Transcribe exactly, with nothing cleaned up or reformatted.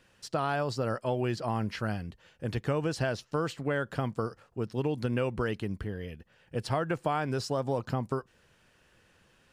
styles that are always on trend, and Tecovas has first wear comfort with little to no break-in period. It's hard to find this level of comfort